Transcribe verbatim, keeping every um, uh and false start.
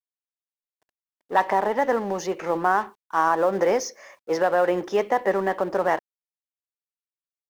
La carrera del músic romà a Londres es va veure inquieta per una controvèrsia.